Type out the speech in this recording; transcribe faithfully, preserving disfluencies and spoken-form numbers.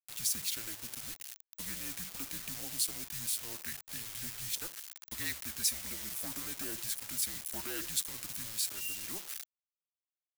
ikisi extend అయిపోతుంది. Okay నేనైతే ఇప్పుడైతే డెమో కోసం అయితే చేసిన ట్రిక్ ఇంక్లూడ్ చేసిన. ఓకే ఇప్పుడైతే సింపుల్గా మీరు ఫోటోని అయితే యాడ్ చేసుకుంటారు. ఫోటో యాడ్ చేసుకున్న తర్వాత ఏం చేస్తారంటే మీరు